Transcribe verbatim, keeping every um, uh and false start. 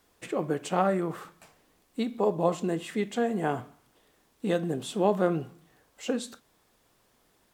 obyczajów i pobożne ćwiczenia. Jednym słowem, wszystko